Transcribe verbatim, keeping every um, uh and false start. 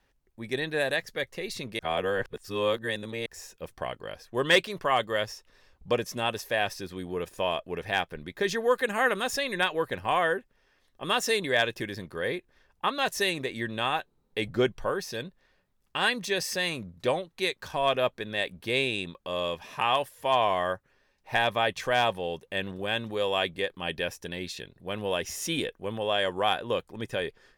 we get into that expectation game, but we're in the mix of progress. We're making progress, but it's not as fast as we would have thought would have happened because you're working hard. I'm not saying you're not working hard. I'm not saying your attitude isn't great. I'm not saying that you're not a good person. I'm just saying don't get caught up in that game of how far have I traveled and when will I get my destination? When will I see it? When will I arrive? Look, let me tell you,